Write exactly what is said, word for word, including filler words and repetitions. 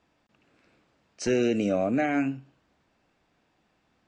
做娘人